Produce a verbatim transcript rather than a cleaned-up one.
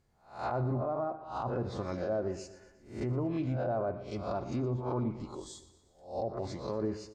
agrupaba a personalidades que no militaban en partidos políticos, opositores